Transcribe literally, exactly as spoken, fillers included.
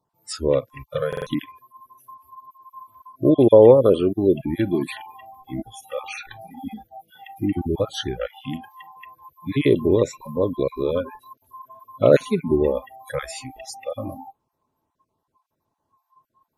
сваты дорогие. У Лавара же было две дочери, его старшая Лия и младшая Рахиль. Лия была слаба глазами, а Рахиль была красива станом.